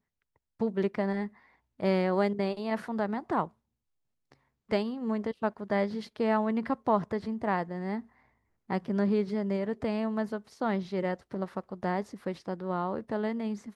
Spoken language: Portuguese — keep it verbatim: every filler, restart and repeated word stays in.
pública, né? É, o Enem é fundamental. Tem muitas faculdades que é a única porta de entrada, né? Aqui no Rio de Janeiro tem umas opções, direto pela faculdade, se for estadual, e pelo Enem, se